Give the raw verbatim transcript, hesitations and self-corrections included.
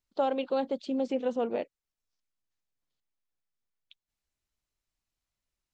a dormir con este chisme sin resolver.